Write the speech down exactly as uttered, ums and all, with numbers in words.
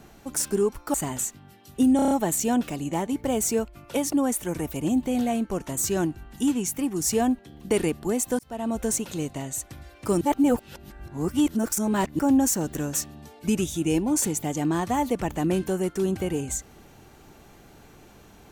Fox Group Cosas. Innovación, calidad y precio es nuestro referente en la importación y distribución de repuestos para motocicletas. Contacte con nosotros. Dirigiremos esta llamada al departamento de tu interés.